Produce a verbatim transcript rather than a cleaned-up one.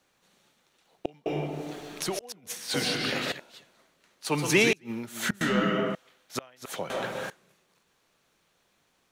um zu uns zu sprechen, zum Segen für sein Volk.